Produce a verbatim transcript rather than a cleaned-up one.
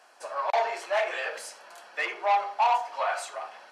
or all these negatives, they run off the glass rod.